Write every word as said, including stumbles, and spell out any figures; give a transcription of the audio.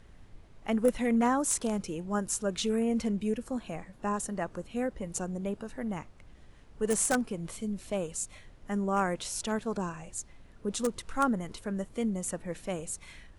And with her now scanty, once luxuriant and beautiful hair fastened up with hairpins on the nape of her neck, with a sunken, thin face, and large, startled eyes, which looked prominent from the thinness of her face,